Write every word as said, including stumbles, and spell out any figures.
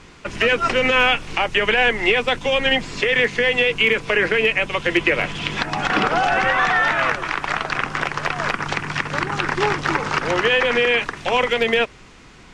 Ответственно объявляем незаконными все решения и распоряжения этого комитета. Уверены органы местного